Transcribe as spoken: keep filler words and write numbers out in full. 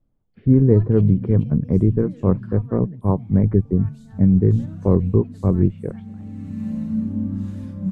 He later became an editor for several pulp magazines and then for book publishers.